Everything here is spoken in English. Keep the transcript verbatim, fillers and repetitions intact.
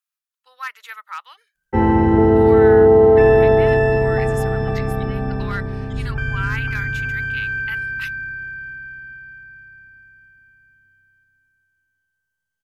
Well, why? Did you have a problem? Or are you pregnant? Or is this a religious thing? Or, you know, why aren't you drinking? And I...